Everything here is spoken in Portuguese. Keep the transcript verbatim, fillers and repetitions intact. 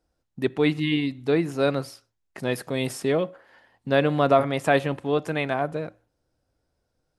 Depois de dois anos que nós conheceu, nós não mandava mensagem um pro outro nem nada.